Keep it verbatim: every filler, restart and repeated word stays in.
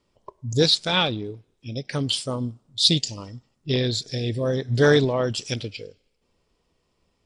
This value, and it comes from C time, is a very, very large integer.